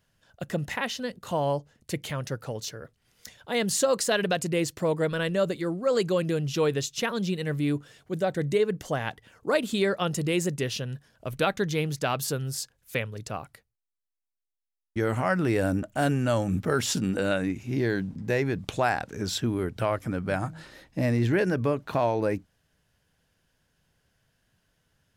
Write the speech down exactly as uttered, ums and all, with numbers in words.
A compassionate call to counterculture. I am so excited about today's program, and I know that you're really going to enjoy this challenging interview with Doctor David Platt right here on today's edition of Doctor James Dobson's Family Talk. You're hardly an unknown person uh, here. David Platt is who we're talking about, and he's written a book called A